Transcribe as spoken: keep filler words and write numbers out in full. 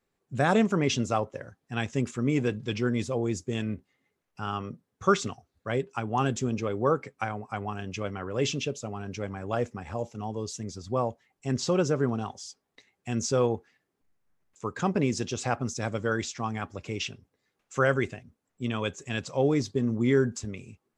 that information's out there. And I think for me, the, the journey's always been um, personal, right? I wanted to enjoy work. I, I want to enjoy my relationships. I want to enjoy my life, my health, and all those things as well. And so does everyone else. And so for companies, it just happens to have a very strong application for everything, you know, it's, and it's always been weird to me